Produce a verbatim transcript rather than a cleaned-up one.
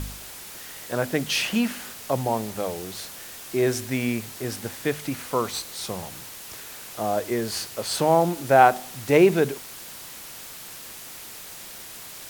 And I think chief among those is the is the fifty-first Psalm. Uh, is a psalm that David